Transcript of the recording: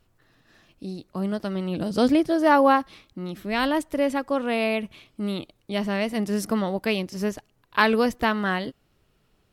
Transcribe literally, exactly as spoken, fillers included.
Y hoy no tomé ni los dos litros de agua, ni fui a las tres a correr, ni, ya sabes, entonces como, ok, entonces algo está mal.